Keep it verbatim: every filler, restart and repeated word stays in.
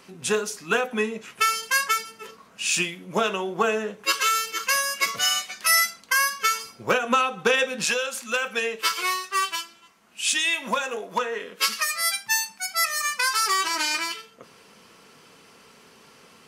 just left me. She went away. Well, my baby just left me. She went away.